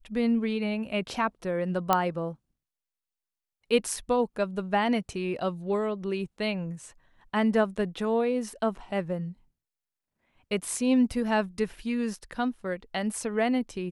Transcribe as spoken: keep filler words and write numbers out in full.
been reading a chapter in the Bible. It spoke of the vanity of worldly things and of the joys of heaven. It seemed to have diffused comfort and serenity